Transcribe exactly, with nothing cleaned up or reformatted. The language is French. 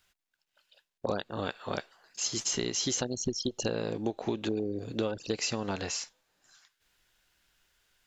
Ouais, ouais, ouais. Si c'est, si ça nécessite euh, beaucoup de, de réflexion, on la laisse.